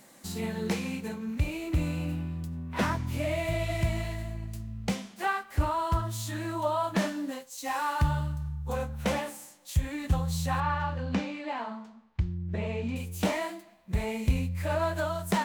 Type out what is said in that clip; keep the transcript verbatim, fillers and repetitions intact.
Cheerleader Mimi阿 Ken .com 是我们的家 ，WordPress 驱动下的力量，每一天每一刻都在。